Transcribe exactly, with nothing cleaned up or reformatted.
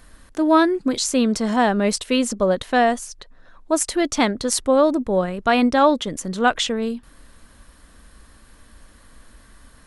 The one which seemed to her most feasible at first was to attempt to spoil the boy by indulgence and luxury.